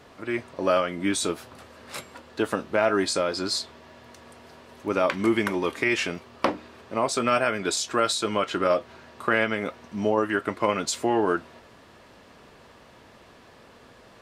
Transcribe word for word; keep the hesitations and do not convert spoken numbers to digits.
allowing use of different battery sizes without moving the location, and also not having to stress so much about cramming more of your components forward